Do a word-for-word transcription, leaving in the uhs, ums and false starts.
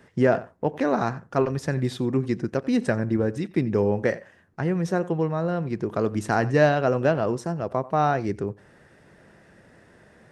Ya oke lah kalau misalnya disuruh gitu, tapi ya jangan diwajibin dong. Kayak ayo misal kumpul malam gitu. Kalau bisa aja, kalau enggak nggak usah nggak apa-apa gitu.